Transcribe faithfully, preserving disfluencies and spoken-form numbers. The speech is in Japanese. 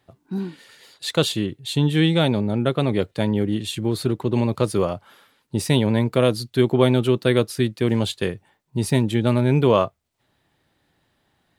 うん、しかし心中以外の何らかの虐待により死亡する子どもの数はにせんよねんからずっと横ばいの状態が続いておりまして、にせんじゅうななねんどは